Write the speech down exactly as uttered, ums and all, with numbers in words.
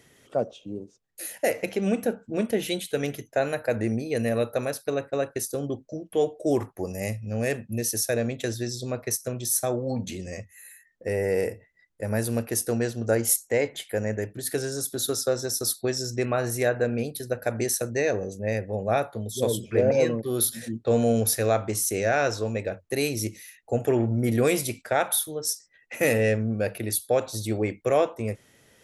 Cativos. É, é que muita, muita gente também que está na academia, né, ela está mais pela aquela questão do culto ao corpo, né? Não é necessariamente, às vezes, uma questão de saúde, né? É, é mais uma questão mesmo da estética, né? Daí por isso que às vezes as pessoas fazem essas coisas demasiadamente da cabeça delas, né? Vão lá, tomam só Exageram. suplementos, tomam, sei lá, B C A As, ômega três e compram milhões de cápsulas, é, aqueles potes de whey protein,